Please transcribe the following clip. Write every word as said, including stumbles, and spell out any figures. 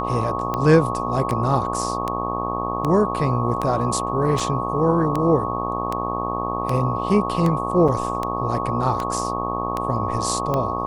He had lived like an ox, working without inspiration or reward, and he came forth like an ox from his stall.